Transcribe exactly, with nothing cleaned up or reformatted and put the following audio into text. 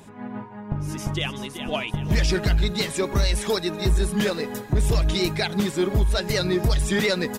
Системный сбой. Вечер как и день, все происходит без измены. Высокие карнизы, рвутся вены, вой сирены.